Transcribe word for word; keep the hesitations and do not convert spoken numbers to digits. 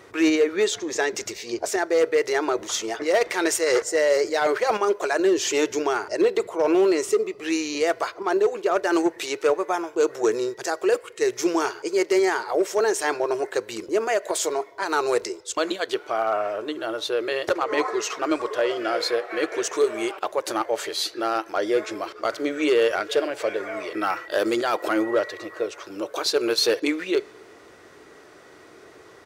Pre we school scientific fee. Asan be be de ama busua. Ye kan se se ya hwe mankola na nsua adwuma. Ene de krono ne nsem bibiri eba. Ma na wugya oda no ho pie pe obeba no abu ani. Patakola kuta adwuma. Enye den a awofo na nsan mo no ho ka biem. Ye ma yekoso no ana no eden. Mani ajepa ni na se me tema me ko school na me botai na se me ko school awie akotena office na ma ye adwuma. But me wie anche na me father wie na me nya akwan wura technical school no kwasem ne se me wie